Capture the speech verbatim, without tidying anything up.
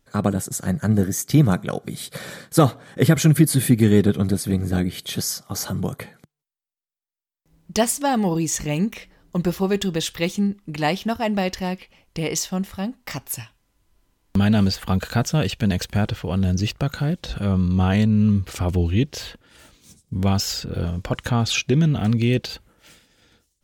Aber das ist ein anderes Thema, glaube ich. So, ich habe schon viel zu viel geredet und deswegen sage ich Tschüss aus Hamburg. Das war Maurice Renk und bevor wir drüber sprechen, gleich noch ein Beitrag, der ist von Frank Katzer. Mein Name ist Frank Katzer, ich bin Experte für Online-Sichtbarkeit. Mein Favorit, was Podcast-Stimmen angeht,